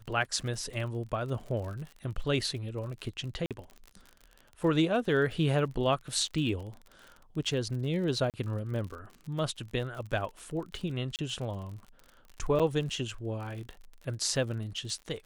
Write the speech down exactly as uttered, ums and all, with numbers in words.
blacksmith's anvil by the horn and placing it on a kitchen table. For the other he had a block of steel, which, as near as I can remember, must have been about fourteen inches long, twelve inches wide, and seven inches thick.